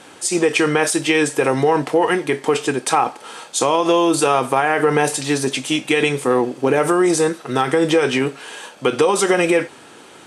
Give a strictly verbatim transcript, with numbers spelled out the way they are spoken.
see that your messages that are more important get pushed to the top. So all those uh, Viagra messages that you keep getting for whatever reason, I'm not going to judge you, but those are going to get